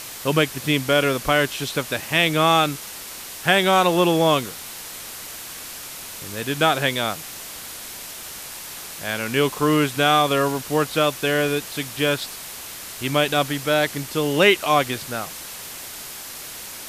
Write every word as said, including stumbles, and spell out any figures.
He'll make the team better. The Pirates just have to hang on, hang on a little longer. And they did not hang on. And O'Neal Cruz now, there are reports out there that suggest he might not be back until late August now.